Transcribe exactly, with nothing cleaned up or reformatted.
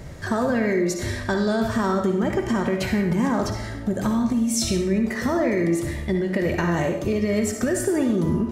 Colors. I love how the mica powder turned out with all these shimmering colors. And look at the eye, it is glistening.